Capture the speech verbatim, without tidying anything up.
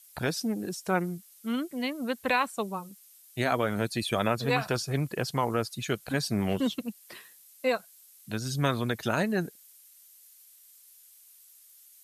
Pressen ist dann... Hm, ne, wird waren. Ja, aber hört sich so an, als wenn ja. ich das Hemd erstmal oder das T-Shirt pressen muss. Ja. Das ist mal so eine kleine